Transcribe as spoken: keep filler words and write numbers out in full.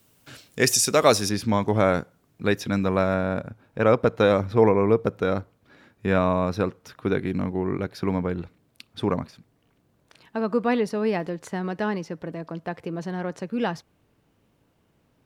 Eestisse tagasi siis ma kohe leidsin endale eraõpetaja, soololaulu õpetaja ja sealt kuidagi nagu läks lumepall suuremaks. Aga kui palju sa hoiad üldse oma Taani sõpradega kontakti? Ma saan aru, et sa külas